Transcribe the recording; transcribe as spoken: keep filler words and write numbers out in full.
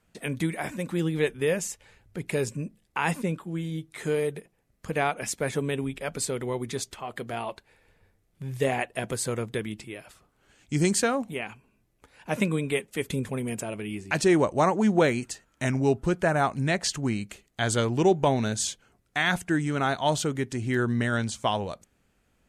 And, dude, I think we leave it at this because I think we could put out a special midweek episode where we just talk about that episode of W T F. You think so? Yeah. I think we can get fifteen, twenty minutes out of it easy. I tell you what, why don't we wait and we'll put that out next week as a little bonus after you and I also get to hear Marin's follow-up.